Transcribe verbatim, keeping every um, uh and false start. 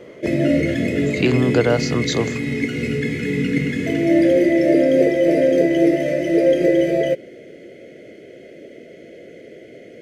Фильм «Гора самцов».